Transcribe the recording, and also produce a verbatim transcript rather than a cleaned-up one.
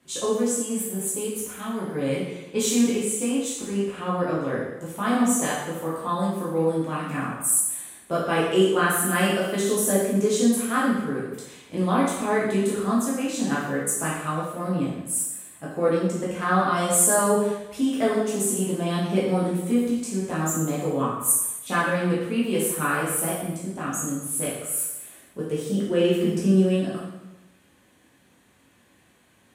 which oversees the state's power grid, issued a Stage three power alert, the final step before calling for rolling blackouts. But by eight last night, officials said conditions had improved, in large part due to conservation efforts by Californians. According to the Cal I S O, peak electricity demand hit more than fifty-two thousand megawatts, shattering the previous high set in two thousand six. With the heat wave continuing